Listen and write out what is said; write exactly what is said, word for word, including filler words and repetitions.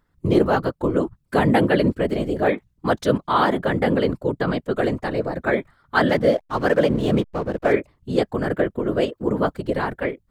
நிர்வாகக் குழு, கண்டங்களின் பிரதிநிதிகள் மற்றும் ஆறு கண்டங்களின் கூட்டமைப்புகளின் தலைவர்கள் அல்லது அவர்களை நியமிப்பவர்கள் இயக்குநர்கள் குழுவை உருவாக்குகிறார்கள்.